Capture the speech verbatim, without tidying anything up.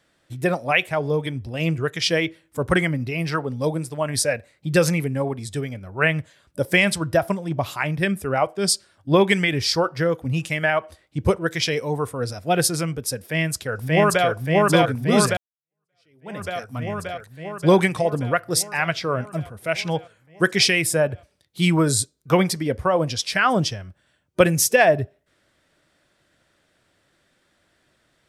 He didn't like how Logan blamed Ricochet for putting him in danger when Logan's the one who said he doesn't even know what he's doing in the ring. The fans were definitely behind him throughout this. Logan made a short joke when he came out. He put Ricochet over for his athleticism, but said fans cared fans more about cared more fans, about Logan losing. Winning about money. More about, more about, Logan called him a reckless amateur and unprofessional. Ricochet said he was going to be a pro and just challenge him, but instead